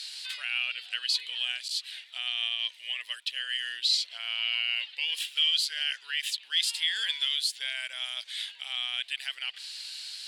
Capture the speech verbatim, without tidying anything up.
proud of every single last uh, one of our terriers, uh, both those that raced, raced here and those that uh, uh, didn't have an opportunity.